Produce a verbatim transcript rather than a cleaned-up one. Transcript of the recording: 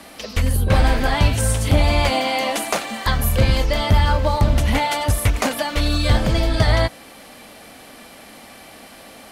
If this is one of life's tests, I'm scared that I won't pass, 'cause I'm young and left.